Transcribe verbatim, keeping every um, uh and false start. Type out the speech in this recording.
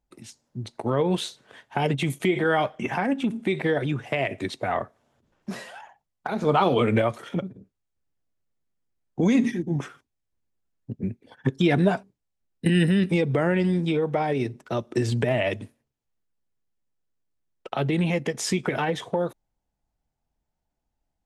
It's, it's gross. How did you figure out? How did you figure out you had this power? That's what I want to know. We, yeah, I'm not. Hmm yeah, burning your body up is bad. Uh, then he had that secret ice quirk.